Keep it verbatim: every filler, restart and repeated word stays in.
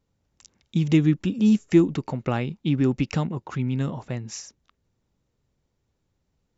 If they repeatedly fail to comply, it will become a criminal offence.